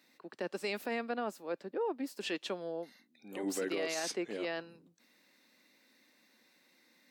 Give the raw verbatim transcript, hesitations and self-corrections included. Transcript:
Tehát az én fejemben az volt, hogy ó, biztos egy csomó Obsidian játék yeah. ilyen